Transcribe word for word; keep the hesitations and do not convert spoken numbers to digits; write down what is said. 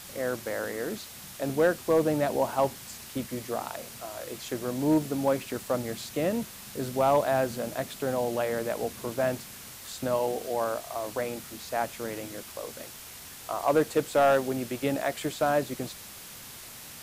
air barriers, and wear clothing that will help keep you dry. Uh, it should remove the moisture from your skin, as well as an external layer that will prevent snow or uh, rain from saturating your clothing. Uh, other tips are, when you begin exercise, you can